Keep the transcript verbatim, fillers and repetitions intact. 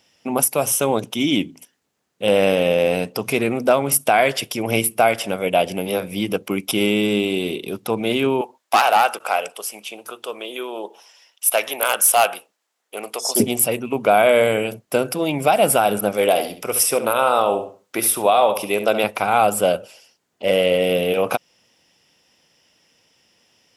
numa situação aqui, é, tô querendo dar um start aqui, um restart, na verdade, na minha vida, porque eu tô meio parado, cara. Eu tô sentindo que eu tô meio estagnado, sabe? Eu não tô Sim. conseguindo sair do lugar, tanto em várias áreas, na verdade, profissional, pessoal, aqui dentro da minha casa. É, eu